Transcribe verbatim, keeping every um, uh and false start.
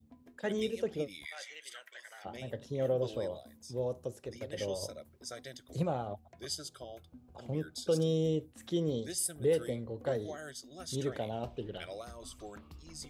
仮にいるときは、なんか金曜ロードショーをぼーっとつけてたけど、今、本当に月に れいてんごかい見るかなってぐらい。